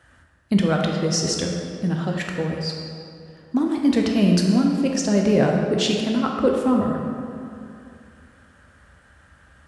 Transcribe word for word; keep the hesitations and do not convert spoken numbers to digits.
interrupted his sister in a hushed voice. Mamma entertains one fixed idea which she cannot put from her.